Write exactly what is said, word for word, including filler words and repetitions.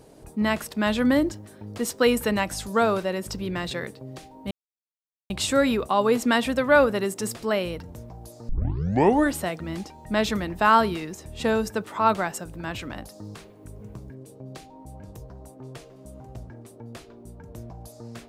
Next measurement displays the next row that is to be measured. Make sure you always measure the row that is displayed. Lower segment, measurement values, shows the progress of the measurement.